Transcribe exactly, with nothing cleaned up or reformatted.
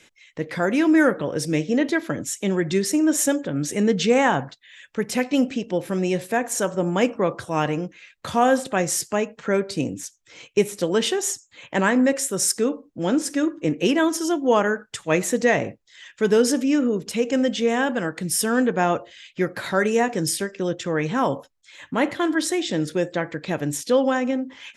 that CardioMiracle is making a difference in reducing the symptoms in the jabbed, protecting people from the effects of the microclotting caused by spike proteins. It's delicious, and I mix the scoop, one scoop in eight ounces of water twice a day. For those of you who've taken the jab and are concerned about your cardiac and circulatory health, my conversations with Doctor Kevin Stillwagon